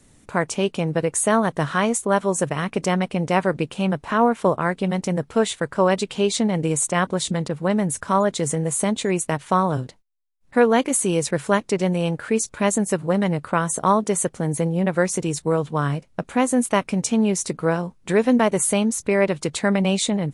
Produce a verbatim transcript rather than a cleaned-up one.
partake in but excel at the highest levels of academic endeavor became a powerful argument in the push for coeducation and the establishment of women's colleges in the centuries that followed. Her legacy is reflected in the increased presence of women across all disciplines in universities worldwide, a presence that continues to grow, driven by the same spirit of determination and